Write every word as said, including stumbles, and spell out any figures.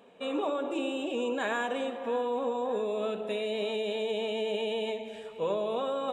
মদিনার পথে ও